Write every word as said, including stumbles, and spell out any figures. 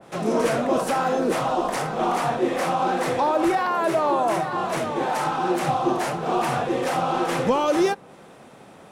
نور مسلح عالی اعلی والی